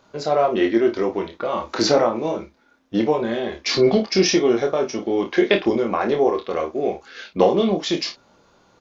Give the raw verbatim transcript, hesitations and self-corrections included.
한 사람 얘기를 들어보니까 그 사람은 이번에 중국 주식을 해가지고 되게 돈을 많이 벌었더라고. 너는 혹시 주...